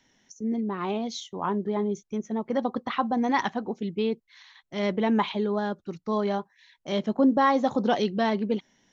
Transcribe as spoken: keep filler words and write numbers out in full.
سِن المعاش وعنده يعني ستين سَنة وكده، فكنت حابة إن أنا أفاجئه في البيت آآ بلمّة حلوة، بتورتاية، آآ فكنت بقى عايزة آخُد رأيِك بقى أجيب الح